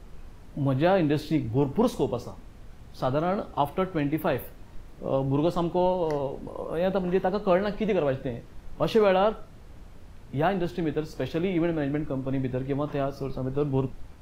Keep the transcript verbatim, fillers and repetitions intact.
म्हज्या इंडस्ट्रीक भरपूर स्कोप आसा. सादारण आफ्टर ट्वेंटी फायव भुरगो सामको हें जाता म्हणजे ताका कळना कितें करपाचें तें. अशे वेळार ह्या इंडस्ट्री भितर स्पेशली इव्हेंट मॅनेजमेंट कंपनी भितर किंवा त्या सोर्सा भितर भर